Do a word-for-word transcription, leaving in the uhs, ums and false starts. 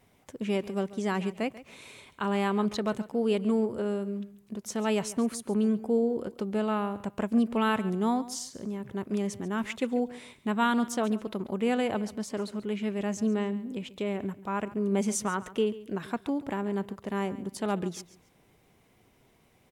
že je to velký zážitek. Ale já mám třeba takovou jednu docela jasnou vzpomínku, to byla ta první polární noc, nějak na, měli jsme návštěvu na Vánoce, oni potom odjeli a my jsme se rozhodli, že vyrazíme ještě na pár dní mezi svátky na chatu, právě na tu, která je docela blízko.